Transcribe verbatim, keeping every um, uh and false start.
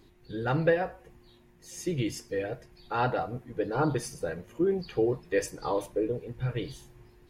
Lambert Sigisbert Adam übernahm bis zu seinem frühen Tod dessen Ausbildung in Paris.